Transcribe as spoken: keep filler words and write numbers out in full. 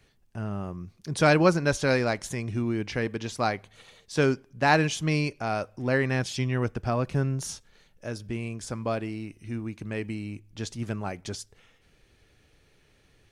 Um, and so I wasn't necessarily like seeing who we would trade, but just like, so that interests me. Uh, Larry Nance Junior with the Pelicans as being somebody who we could maybe just even like just